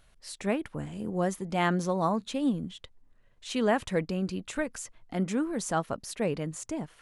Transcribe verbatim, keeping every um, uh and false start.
Straightway was the damsel all changed. She left her dainty tricks and drew herself up straight and stiff.